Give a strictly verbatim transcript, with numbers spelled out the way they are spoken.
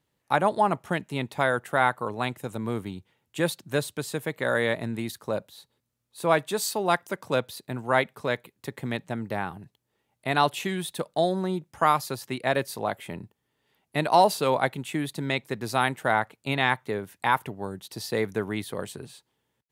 I don't want to print the entire track or length of the movie, just this specific area in these clips. So I just select the clips and right-click to commit them down. And I'll choose to only process the edit selection. And also, I can choose to make the design track inactive afterwards to save the resources.